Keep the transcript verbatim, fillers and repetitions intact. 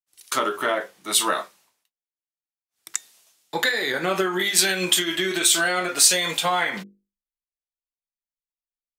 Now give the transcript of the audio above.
cut or crack the surround. Okay, another reason to do the surround at the same time.